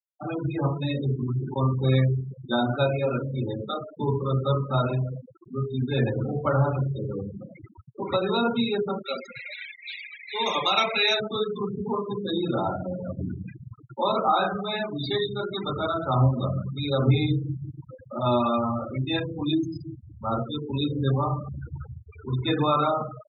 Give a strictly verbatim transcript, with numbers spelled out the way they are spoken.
અને भी हमने इस दृष्टिकोण से जानकारियां रखी है, सब सूत्र सब सारे जो चीजें हैं वो पढ़ा सकते हैं, तो परिवार भी ये सब कर सकते हैं। तो हमारा प्रयास तो इस दृष्टिकोण से चल ही रहा है। और आज मैं विशेष करके बताना चाहूंगा कि अभी इंडियन पुलिस, भारतीय पुलिस सेवा, उसके द्वारा